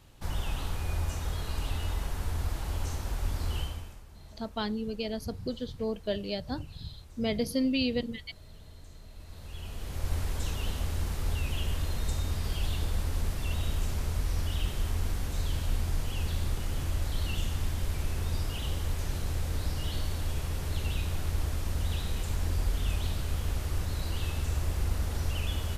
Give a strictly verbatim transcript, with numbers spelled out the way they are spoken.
था, पानी वगैरह सब कुछ स्टोर कर लिया था। मेडिसिन भी इवन मैंने।